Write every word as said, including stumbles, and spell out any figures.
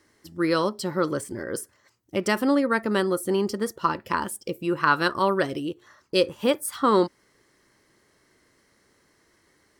real to her listeners. I definitely recommend listening to this podcast if you haven't already. It hits home.